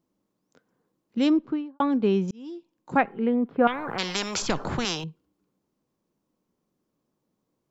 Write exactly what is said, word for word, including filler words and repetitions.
Lim Kui Hong Daisy, Quek Ling Kiong, and Lim Seok Hui.